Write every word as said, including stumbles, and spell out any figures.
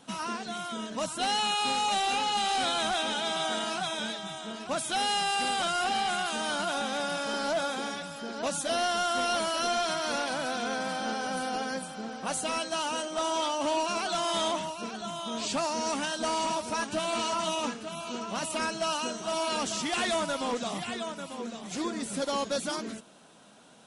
حسين حسين حسين حسن الله على شاه لا فتا حسن الله شیعیان مولا جوری صدا بزن